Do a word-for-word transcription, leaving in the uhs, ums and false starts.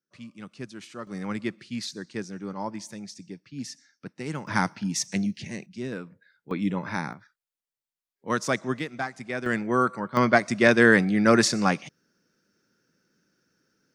you know, kids are struggling. They want to give peace to their kids. And they're doing all these things to give peace, but they don't have peace, and you can't give what you don't have. Or it's like we're getting back together in work, and we're coming back together, and you're noticing like,